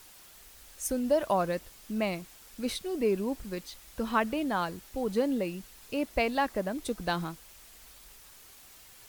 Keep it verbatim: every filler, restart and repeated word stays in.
ਸੁੰਦਰ ਔਰਤ, ਮੈਂ, ਵਿਸ਼ਨੂੰ ਦੇ ਰੂਪ ਵਿੱਚ ਤੁਹਾਡੇ ਨਾਲ ਭੋਜਨ ਲਈ ਇਹ ਪਹਿਲਾ ਕਦਮ ਚੁੱਕਦਾ ਹਾਂ।